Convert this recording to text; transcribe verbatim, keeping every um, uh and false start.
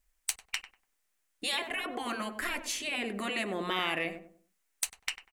Yiend rabolo kaachiel golemo mare